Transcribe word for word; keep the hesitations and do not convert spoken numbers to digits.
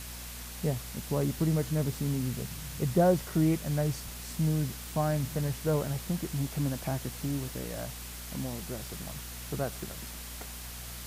Yeah, that's why you pretty much never see me use it. It does create a nice, smooth, fine finish though, and I think it may come in a pack or two with a, uh, a more aggressive one. So that's good.